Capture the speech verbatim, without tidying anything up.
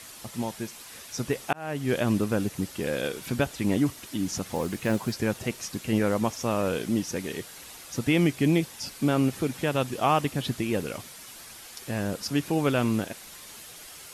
automatiskt. Så det är ju ändå väldigt mycket förbättringar gjort i Safari. Du kan justera text, du kan göra massa mysiga grejer. Så det är mycket nytt, men fullfjädrad, ja det kanske inte är det då. Eh, så vi får väl en